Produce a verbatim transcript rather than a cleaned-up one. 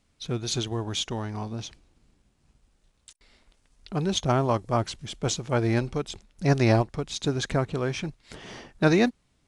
So this is where we're storing all this. On this dialog box, we specify the inputs and the outputs to this calculation. Now the in